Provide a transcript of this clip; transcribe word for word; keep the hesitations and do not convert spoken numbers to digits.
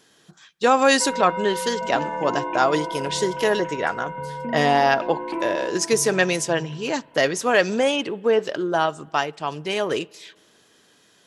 Jag var ju såklart nyfiken på detta och gick in och kikade lite grann. Eh, och eh, ska vi se om jag minns vad den heter. Visst var det Made with Love by Tom Daley.